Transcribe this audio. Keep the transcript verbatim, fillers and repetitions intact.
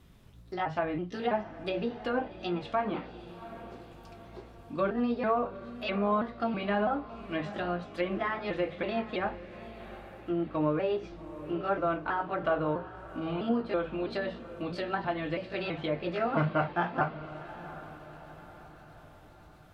Las aventuras de Víctor en España. Gordon y yo hemos combinado nuestros treinta años de experiencia. Como veis, Gordon ha aportado muchos, muchos, muchos más años de experiencia que yo.